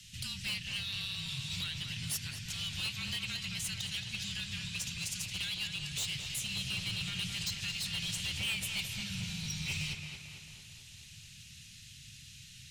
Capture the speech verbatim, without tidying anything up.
per umani per lo scatto. Poi quando è arrivato il messaggio di acquitura abbiamo visto questo spiraglio di luce, segni che venivano intercettati sulle nostre teste.